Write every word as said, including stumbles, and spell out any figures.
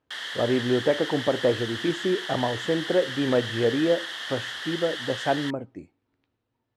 La biblioteca comparteix edifici amb el Centre d'Imatgeria Festiva de Sant Martí.